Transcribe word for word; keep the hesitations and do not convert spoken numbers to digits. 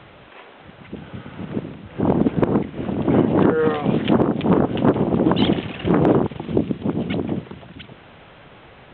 Girl.